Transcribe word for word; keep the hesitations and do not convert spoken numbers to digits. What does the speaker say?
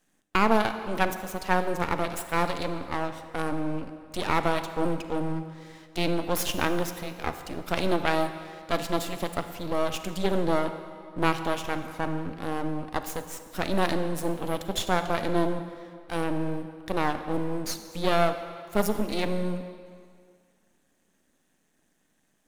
Aber ein ganz großer Teil unserer Arbeit ist gerade eben auch ähm, die Arbeit rund um den russischen Angriffskrieg auf die Ukraine, weil dadurch natürlich jetzt auch viele Studierende nach Deutschland kommen, ähm, ob es jetzt UkrainerInnen sind oder DrittstaatlerInnen. Ähm, genau, und wir versuchen eben